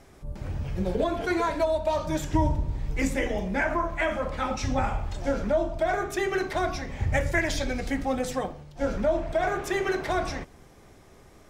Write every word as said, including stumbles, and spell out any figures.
And the one thing I know about this group is they will never, ever count you out. There's no better team in the country at finishing than the people in this room. There's no better team in the country.